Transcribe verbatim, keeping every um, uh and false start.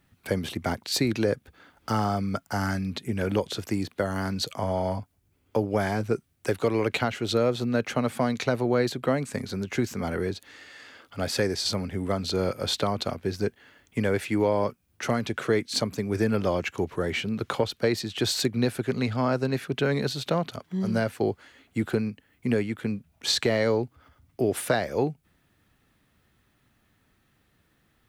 famously backed Seedlip, um, and you know lots of these brands are aware that they've got a lot of cash reserves and they're trying to find clever ways of growing things. And the truth of the matter is, and I say this as someone who runs a, a startup, is that you know if you are trying to create something within a large corporation, the cost base is just significantly higher than if you're doing it as a startup, mm. and therefore you can you know you can scale or fail